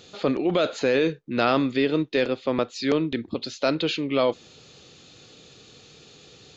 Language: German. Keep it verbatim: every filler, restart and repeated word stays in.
von Oberzell nahm während der Reformation dem protestantischen Glauben